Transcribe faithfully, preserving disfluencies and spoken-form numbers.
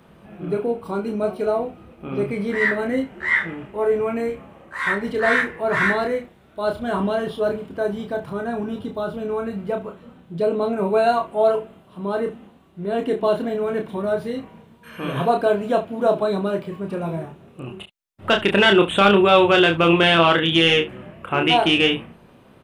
देखो खांदी मत चलाओ, लेकिन ये नहीं माने और इन्होंने खांदी चलाई। और हमारे पास में हमारे स्वर्गीय पिताजी का थाना है, उन्हीं के पास में इन्होंने जब जलमग्न हो गया और हमारे मेयर के पास में इन्होंने फोना से हवा कर दिया, पूरा पानी हमारे खेत में चला गया। का कितना नुकसान हुआ होगा लगभग में और ये खांदी की गई?